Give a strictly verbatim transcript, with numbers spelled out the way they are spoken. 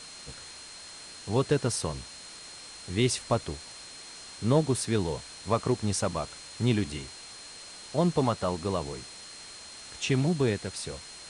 Вот это сон. Весь в поту. Ногу свело, вокруг ни собак, ни людей. Он помотал головой. К чему бы это все?